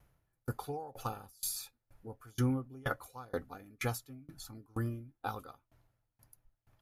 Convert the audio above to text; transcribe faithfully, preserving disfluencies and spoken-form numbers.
The chloroplasts were presumably acquired by ingesting some green alga.